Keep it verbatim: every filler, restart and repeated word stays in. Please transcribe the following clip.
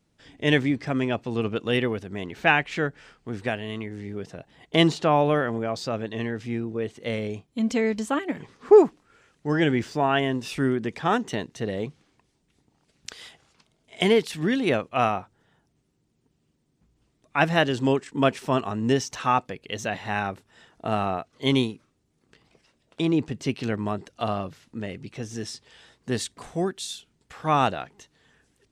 interview coming up a little bit later with a manufacturer. We've got an interview with an installer, and we also have an interview with a interior designer. Whew. We're going to be flying through the content today. And it's really a, uh, I've had as much, much fun on this topic as I have uh, any any particular month of May, because this this quartz product